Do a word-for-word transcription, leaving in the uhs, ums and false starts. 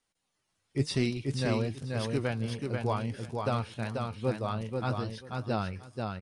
I ti newydd ysgrifennu y gwaith darllen fyddai addysg a dau.